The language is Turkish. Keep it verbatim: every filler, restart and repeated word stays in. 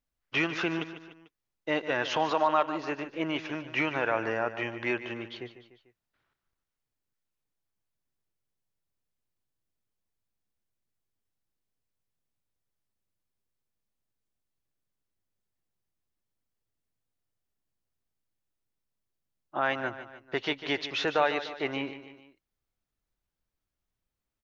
Dune filmi e, e, son zamanlarda izlediğim en iyi film Dune herhalde ya. Dune bir, Dune iki. Aynen. Peki geçmişe dair en iyi